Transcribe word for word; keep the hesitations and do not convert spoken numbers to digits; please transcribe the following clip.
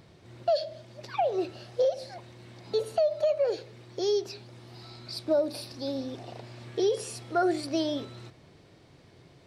He's, he's thinking he's supposed to, he's supposed to